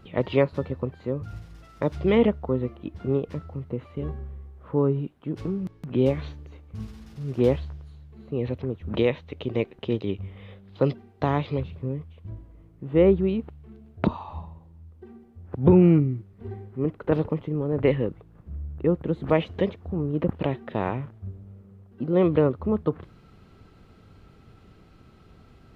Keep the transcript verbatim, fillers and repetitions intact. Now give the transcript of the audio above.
Adivinha só o que aconteceu? A primeira coisa que me aconteceu foi de um guest, um guest, sim, exatamente, um guest, que né, aquele fantasma gigante, veio e bum! No momento que eu tava construindo o Nether Hub, eu trouxe bastante comida pra cá. E lembrando, como eu tô